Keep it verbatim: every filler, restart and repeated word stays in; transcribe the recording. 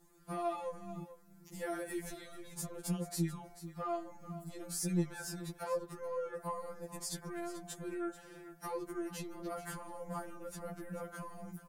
Um, yeah, if you need someone to talk to, um, you know, send me a message, Alibur on Instagram, Twitter, alibur at gmail dot com, I know it's rapper dot com.